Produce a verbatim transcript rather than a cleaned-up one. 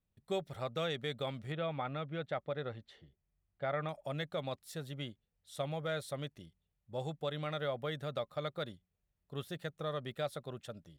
ଇକୋପ୍ ହ୍ରଦ ଏବେ ଗମ୍ଭୀର ମାନବୀୟ ଚାପରେ ରହିଛି, କାରଣ ଅନେକ ମତ୍ସ୍ୟଜୀବୀ ସମବାୟ ସମିତି ବହୁ ପରିମାଣରେ ଅବୈଧ ଦଖଲ କରି କୃଷିକ୍ଷେତ୍ରର ବିକାଶ କରୁଛନ୍ତି ।